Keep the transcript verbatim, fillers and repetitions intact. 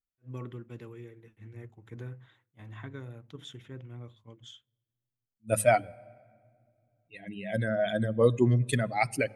برضو البدوية اللي هناك وكده، يعني حاجة تفصل فيها دماغك خالص. ده فعلا. يعني انا انا برضو ممكن ابعت لك